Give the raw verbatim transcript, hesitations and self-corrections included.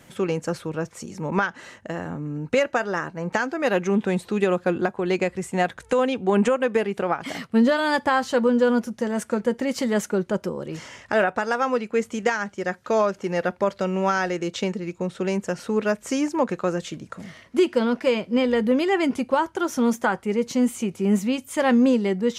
consulenza sul razzismo. Ma ehm, per parlarne intanto mi ha raggiunto in studio la collega Cristina Arctoni. Buongiorno e ben ritrovata. Buongiorno Natascia, buongiorno a tutte le ascoltatrici e gli ascoltatori. Allora, parlavamo di questi dati raccolti nel rapporto annuale dei centri di consulenza sul razzismo. Che cosa ci dicono? Dicono che nel duemilaventiquattro sono stati recensiti in Svizzera milleduecento